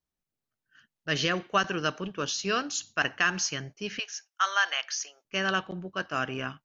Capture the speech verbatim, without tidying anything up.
Vegeu quadre de puntuacions per camps científics en l'annex cinquè de la convocatòria.